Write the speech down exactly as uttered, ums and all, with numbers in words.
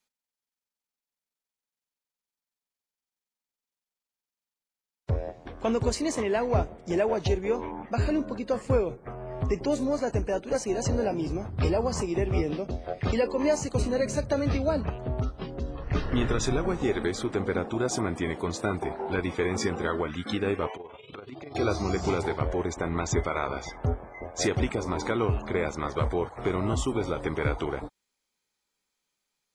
Cuando cocines en el agua y el agua hirvió, bájale un poquito al fuego. De todos modos, la temperatura seguirá siendo la misma, el agua seguirá hirviendo y la comida se cocinará exactamente igual. Mientras el agua hierve, su temperatura se mantiene constante. La diferencia entre agua líquida y vapor radica en que las moléculas de vapor están más separadas. Si aplicas más calor, creas más vapor, pero no subes la temperatura.